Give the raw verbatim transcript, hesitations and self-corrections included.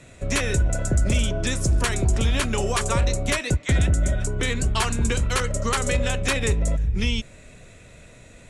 Did need this Franklin, you know I gotta get it. Been on the earth, gramming, I did it. Need